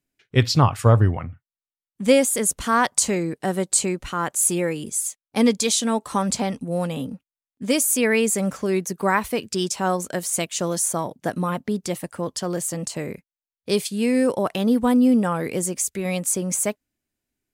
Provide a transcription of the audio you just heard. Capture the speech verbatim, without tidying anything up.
It's not for everyone. This is part two of a two-part series. An additional content warning. This series includes graphic details of sexual assault that might be difficult to listen to. If you or anyone you know is experiencing sexual